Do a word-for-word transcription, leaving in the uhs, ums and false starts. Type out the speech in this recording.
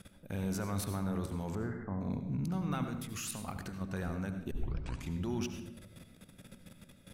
Zaawansowane rozmowy, są, no nawet już są akty notarialne, takim dużym